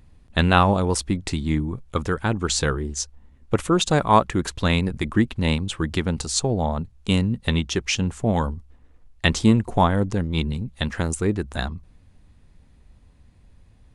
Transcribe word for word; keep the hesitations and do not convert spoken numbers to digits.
And now I will speak to you of their adversaries. But first I ought to explain that the Greek names were given to Solon in an Egyptian form, and he inquired their meaning and translated them.